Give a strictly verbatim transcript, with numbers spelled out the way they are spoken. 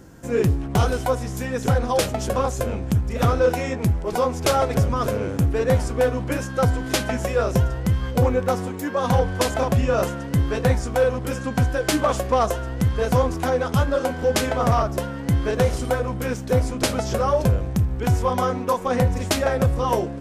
Alles was ich sehe ist ein Haufen Spasten, die alle reden und sonst gar nichts machen. Wer denkst du wer du bist, dass du kritisierst, ohne dass du überhaupt was kapierst? Wer denkst du wer du bist, du bist der Überspast, der sonst keine anderen Probleme hat. Wer denkst du wer du bist, denkst du du bist schlau? Bist zwar Mann, doch verhält sich wie eine Frau.